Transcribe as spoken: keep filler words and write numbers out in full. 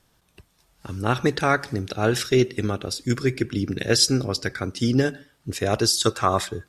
Am Nachmittag nimmt Alfred immer das übrig gebliebene Essen aus der Kantine und fährt es zur Tafel.